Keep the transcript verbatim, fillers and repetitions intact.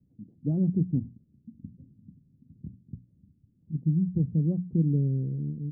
Dernière question. C'était juste pour savoir quel, euh,